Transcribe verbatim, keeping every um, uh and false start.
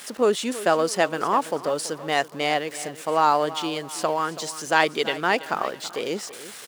Suppose you fellows have an awful dose of mathematics and philology and so on, just as I did in my college days.